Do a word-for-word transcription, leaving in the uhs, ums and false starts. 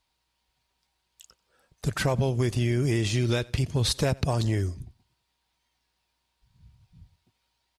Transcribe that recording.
The trouble with you is you let people step on you.